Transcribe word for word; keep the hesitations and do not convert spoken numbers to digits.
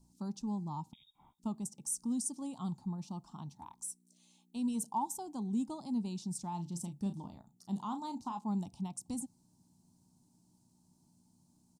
virtual law firm focused exclusively on commercial contracts. Amy is also the legal innovation strategist at Good Lawyer, an online platform that connects business